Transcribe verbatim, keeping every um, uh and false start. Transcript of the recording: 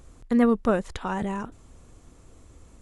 and they were both tired out.